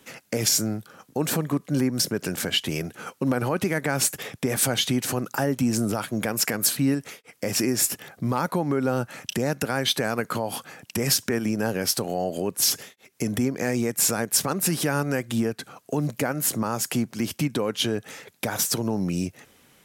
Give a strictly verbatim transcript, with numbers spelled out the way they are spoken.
Essen und von guten Lebensmitteln verstehen. Und mein heutiger Gast, der versteht von all diesen Sachen ganz, ganz viel. Es ist Marco Müller, der Drei-Sterne-Koch des Berliner Restaurant Rutz, in dem er jetzt seit zwanzig Jahren agiert und ganz maßgeblich die deutsche Gastronomie